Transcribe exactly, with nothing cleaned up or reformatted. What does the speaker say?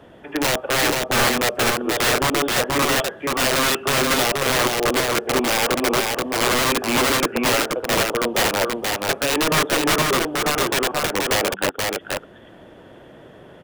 itu മാത്രമാണ് മാറുന്ന ശക്തിവാദങ്ങൾക്ക് മാറുന്ന മാറുന്ന മാറുന്ന ജീവിതത്തിൽ മാറും കാണാറും കാണാം കഴിഞ്ഞ ദിവസം